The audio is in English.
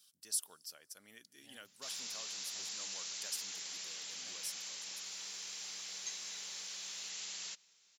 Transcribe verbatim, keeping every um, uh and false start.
Discord sites. I mean, it, yeah. you know, Russian intelligence was no more destined to be there than U S intelligence.